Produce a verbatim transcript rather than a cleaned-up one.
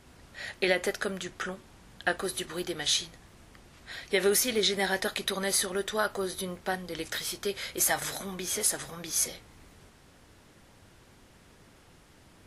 et la tête comme du plomb à cause du bruit des machines. Il y avait aussi les générateurs qui tournaient sur le toit à cause d'une panne d'électricité, et ça vrombissait, ça vrombissait.